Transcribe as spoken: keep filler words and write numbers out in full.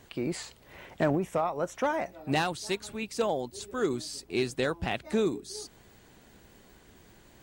geese, and we thought, let's try it. Now six weeks old, Spruce is their pet goose.